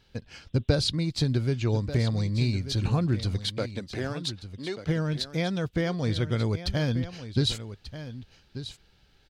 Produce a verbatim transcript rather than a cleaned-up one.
that best meets individual and family needs, and hundreds of expectant parents, new parents, and their families are going to attend this.